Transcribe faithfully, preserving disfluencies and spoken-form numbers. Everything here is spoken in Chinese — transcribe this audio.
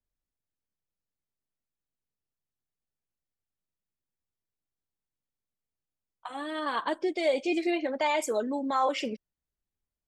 啊啊，对对，这就是为什么大家喜欢撸猫，是不是？